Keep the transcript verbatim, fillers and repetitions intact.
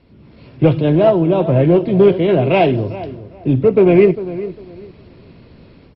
Los traslado de un lado para el otro y no les genera la radio. El propio Memir